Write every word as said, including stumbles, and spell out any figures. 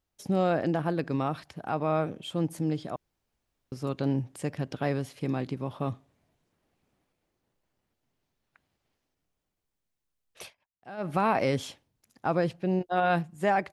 Es nur in der Halle gemacht, aber schon ziemlich auch so dann circa drei bis viermal die Woche. Äh, war ich. Aber ich bin äh, sehr aktiv